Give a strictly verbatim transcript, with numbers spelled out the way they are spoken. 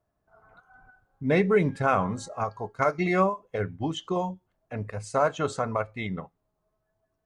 Neighboring towns are Coccaglio, El Busco, and Cassaggio San Martino.